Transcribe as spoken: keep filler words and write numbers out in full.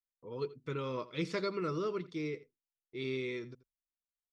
Oh, pero ahí sácame una duda porque eh,